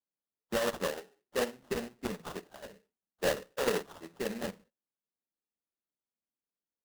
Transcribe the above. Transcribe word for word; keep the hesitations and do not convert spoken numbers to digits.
要求先先进平台在二十天内